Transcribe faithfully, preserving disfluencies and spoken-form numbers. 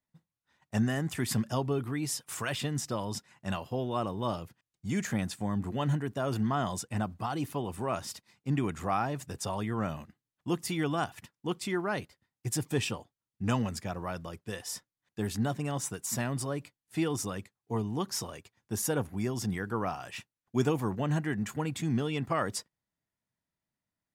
And then through some elbow grease, fresh installs, and a whole lot of love, you transformed one hundred thousand miles and a body full of rust into a drive that's all your own. Look to your left. Look to your right. It's official. No one's got a ride like this. There's nothing else that sounds like, feels like, or looks like the set of wheels in your garage. With over one hundred twenty-two million parts,